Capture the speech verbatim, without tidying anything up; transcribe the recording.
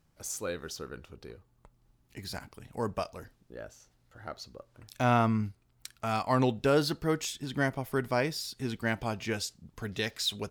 a slave or servant would do. Exactly. Or a butler. Yes. Perhaps a butler. Um, uh, Arnold does approach his grandpa for advice. His grandpa just predicts what